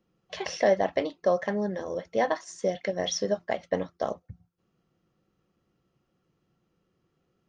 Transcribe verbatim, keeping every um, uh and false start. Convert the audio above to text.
Celloedd arbenigol canlynol wedi addasu ar gyfer swyddogaeth benodol.